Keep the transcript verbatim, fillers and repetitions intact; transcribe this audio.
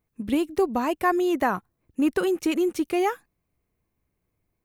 Brake ᱫᱚ ᱵᱟᱭ ᱠᱟᱹᱢᱤᱭᱮᱫᱟ᱾ ᱱᱤᱛᱚᱜ ᱤᱧ ᱪᱮᱫ ᱤᱧ ᱪᱤᱠᱟᱹᱭᱟ?